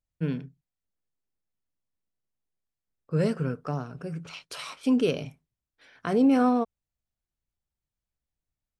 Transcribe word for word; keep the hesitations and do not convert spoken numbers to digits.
음. 왜 그럴까? 그게 참 신기해. 아니면